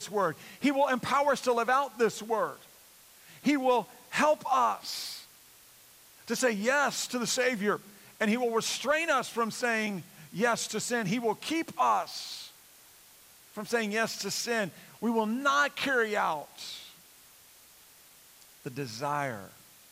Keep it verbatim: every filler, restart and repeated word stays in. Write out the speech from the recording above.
word. He will empower us to live out this word. He will help us to say yes to the Savior, and he will restrain us from saying yes to sin. He will keep us from saying yes to sin. We will not carry out the desire